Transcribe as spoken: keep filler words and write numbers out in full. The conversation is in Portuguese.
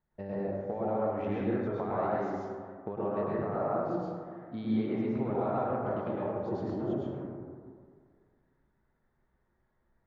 foram gêmeos, pais foram alentados e eles imploraram para que Mel fosse expulso.